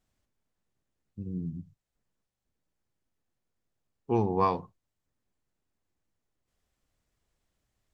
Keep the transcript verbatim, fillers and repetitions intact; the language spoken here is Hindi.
हम्म। ओह वाह।